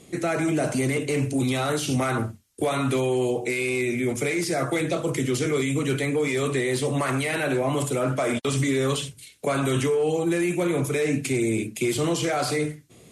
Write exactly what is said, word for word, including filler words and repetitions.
y la tiene empuñada en su mano. Cuando eh, León Freddy se da cuenta, porque yo se lo digo, yo tengo videos de eso, mañana le voy a mostrar al país los videos, cuando yo le digo a León Freddy que, que eso no se hace,